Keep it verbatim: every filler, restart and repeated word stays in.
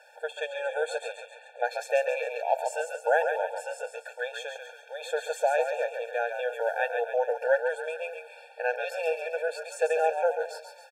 Christian University. I'm actually standing in the offices, the brand new offices of the Creation Research Society. I came down here for our annual board of directors meeting, and I'm using a university setting on purpose.